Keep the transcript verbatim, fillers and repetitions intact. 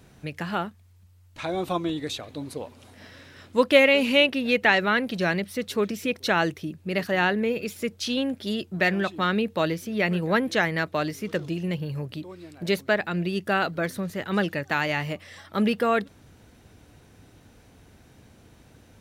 में कहा, वो कह रहे हैं कि ये ताइवान की जानिब से छोटी सी एक चाल थी। मेरे ख्याल में इससे चीन की बैनुल-अक़वामी पॉलिसी यानी वन चाइना पॉलिसी तब्दील नहीं होगी, जिस पर अमरीका बरसों से अमल करता आया है। अमरीका और